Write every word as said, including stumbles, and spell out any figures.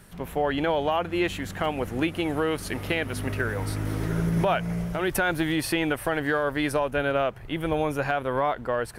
before, you know a lot of the issues come with leaking roofs and canvas materials. But how many times have you seen the front of your R Vs all dented up, even the ones that have the rock guards?